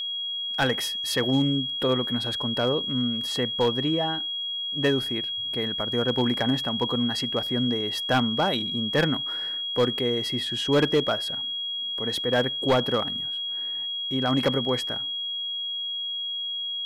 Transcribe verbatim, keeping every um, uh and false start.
Alex, según todo lo que nos has contado, ¿se podría deducir que el Partido Republicano está un poco en una situación de stand-by interno? Porque si su suerte pasa por esperar cuatro años y la única propuesta